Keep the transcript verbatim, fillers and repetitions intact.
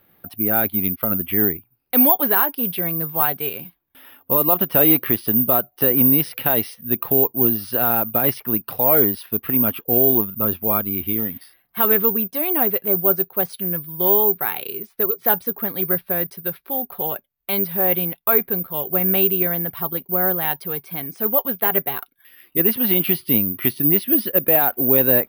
to be argued in front of the jury. And what was argued during the voir dire? Well, I'd love to tell you, Kristen, but uh, in this case, the court was uh, basically closed for pretty much all of those voir dire hearings. However, we do know that there was a question of law raised that was subsequently referred to the full court and heard in open court where media and the public were allowed to attend. So what was that about? Yeah, this was interesting, Kristen. This was about whether